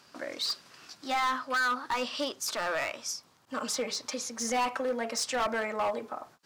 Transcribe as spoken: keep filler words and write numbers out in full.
Strawberries. Yeah, well, I hate strawberries. No, I'm serious. It tastes exactly like a strawberry lollipop.